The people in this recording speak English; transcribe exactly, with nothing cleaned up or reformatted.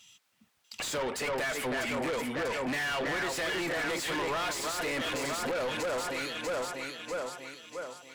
So take that for what you will. Now, where does that leave the Knicks from a roster standpoint? Well, well, well, well, well, well.